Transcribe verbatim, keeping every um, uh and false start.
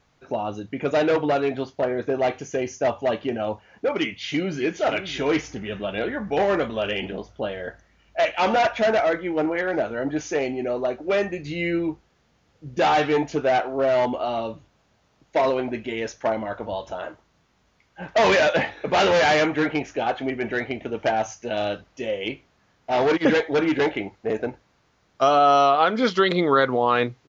closet, because I know Blood Angels players, they like to say stuff like, you know, nobody chooses, it's not a choice to be a Blood Angel, you're born a Blood Angels player. Hey, I'm not trying to argue one way or another, I'm just saying, you know, like, when did you dive into that realm of following the gayest Primarch of all time? Oh, yeah, by the way, I am drinking scotch, and we've been drinking for the past uh, day. Uh, what are you drink- What are you drinking, Nathan? Uh, I'm just drinking red wine.